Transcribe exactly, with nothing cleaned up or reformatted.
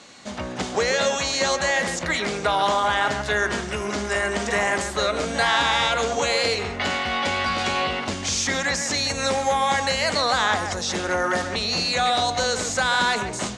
Well, we yelled and screamed all afternoon, then danced the night away. Should have seen the warning lights, I should have read me all the signs.